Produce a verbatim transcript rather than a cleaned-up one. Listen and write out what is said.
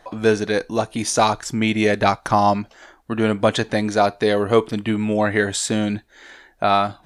visit it, lucky socks media dot com. We're doing a bunch of things out there. We're hoping to do more here soon. Uh,